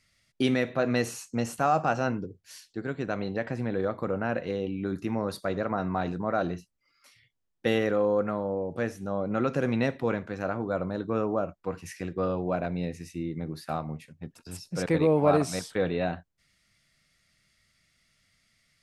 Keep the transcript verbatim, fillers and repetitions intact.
Y me, pa- me, s- me estaba pasando, yo creo que también ya casi me lo iba a coronar el último Spider-Man Miles Morales, pero no, pues no, no lo terminé por empezar a jugarme el God of War, porque es que el God of War a mí ese sí me gustaba mucho, entonces Es que preferí God of como War darle es, prioridad.